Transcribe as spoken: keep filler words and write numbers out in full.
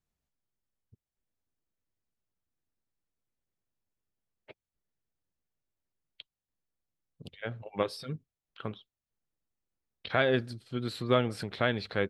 Okay. Und was denn? Kannst, Klei- würdest du sagen, das sind Kleinigkeiten?